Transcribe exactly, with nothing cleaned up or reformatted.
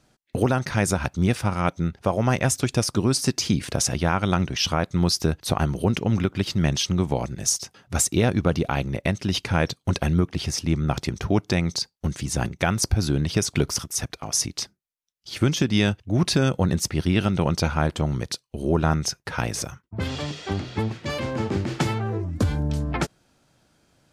Roland Kaiser hat mir verraten, warum er erst durch das größte Tief, das er jahrelang durchschreiten musste, zu einem rundum glücklichen Menschen geworden ist, was er über die eigene Endlichkeit und ein mögliches Leben nach dem Tod denkt und wie sein ganz persönliches Glücksrezept aussieht. Ich wünsche dir gute und inspirierende Unterhaltung mit Roland Kaiser.